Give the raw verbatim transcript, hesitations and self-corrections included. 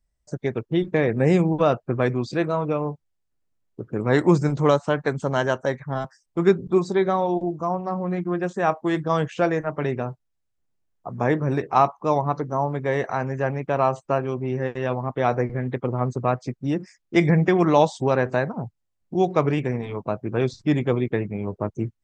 सके तो ठीक है, नहीं हुआ तो फिर भाई दूसरे गांव जाओ। तो फिर भाई उस दिन थोड़ा सा टेंशन आ जाता है कि हाँ, क्योंकि दूसरे गांव गांव ना होने की वजह से आपको एक गांव एक्स्ट्रा लेना पड़ेगा। अब भाई भले आपका वहां पे गांव में गए, आने जाने का रास्ता जो भी है, या वहां पे आधे घंटे प्रधान से बातचीत की है, एक घंटे वो लॉस हुआ रहता है ना, वो कवरी कहीं नहीं हो पाती भाई, उसकी रिकवरी कहीं नहीं हो पाती।